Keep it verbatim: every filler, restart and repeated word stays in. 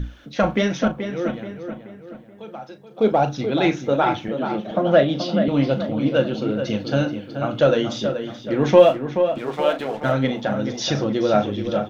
像编像编程一样，会把这会把几个类似的大学就是框在一起，用一个统一的就是简称，然后叫在一起。比如说比如说比如说就我刚刚跟你讲的这七所帝国大学就叫